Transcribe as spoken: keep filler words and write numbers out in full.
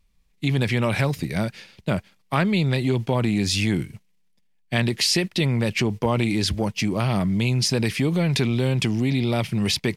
even if you're not healthy. Uh, no, I mean that your body is you. And accepting that your body is what you are means that if you're going to learn to really love and respect